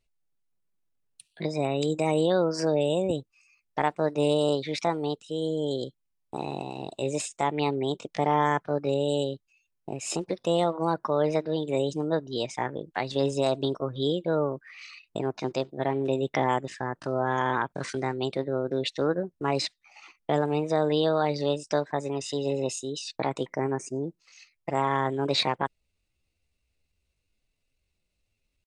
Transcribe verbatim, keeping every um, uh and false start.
Pois é, e daí eu uso ele para poder justamente é, exercitar minha mente para poder é, sempre ter alguma coisa do inglês no meu dia, sabe? Às vezes é bem corrido, eu não tenho tempo para me dedicar de fato a aprofundamento do, do estudo, mas pelo menos ali eu às vezes estou fazendo esses exercícios, praticando assim, para não deixar